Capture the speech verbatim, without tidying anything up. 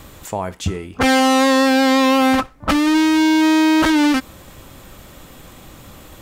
five G.